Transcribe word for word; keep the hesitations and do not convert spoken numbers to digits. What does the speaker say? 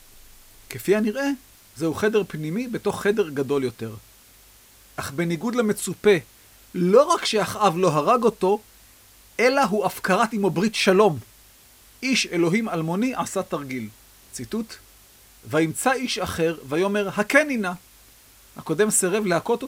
כפי הנראה, זהו חדר פנימי בתוך חדר גדול יותר. אך בניגוד למצופה, לא רק שאחאב לא הרג אותו, אלא הוא אף כרת עמו ברית שלום. איש אלוהים אלמוני עשה תרגיל. ציטוט: וימצא איש אחר ויאמר, הכני נא. הקודם סירב להכות